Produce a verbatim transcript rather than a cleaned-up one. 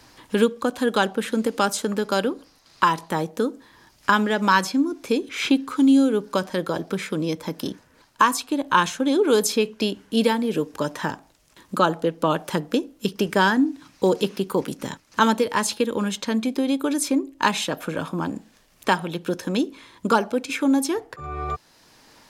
রূপকথার গল্প শুনতে পছন্দ করো, আর তাই তো আমরা মাঝে মধ্যে শিক্ষণীয় রূপকথার গল্প শুনিয়ে থাকি। আজকের আসরেও রয়েছে একটি ইরানি রূপকথা। গল্পের পর থাকবে একটি গান ও একটি কবিতা। আমাদের আজকের অনুষ্ঠানটি তৈরি করেছেন আশরাফুর রহমান। তাহলে প্রথমেই গল্পটি শোনা যাক।